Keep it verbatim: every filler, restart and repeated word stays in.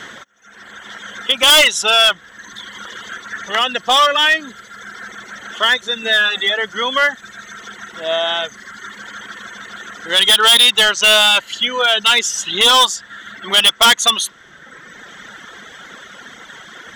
Hey guys, uh, we're on the power line. Frank's in the, the other groomer. Uh, we're gonna get ready. There's a few uh, nice hills. I'm gonna pack some